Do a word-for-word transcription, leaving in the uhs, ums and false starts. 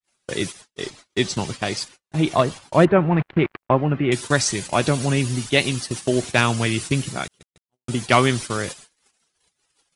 but it, it, it's not the case. Hey, I, I don't want to kick. I want to be aggressive. I don't want to even be getting to fourth down where you're thinking about kicking. I want to be going for it.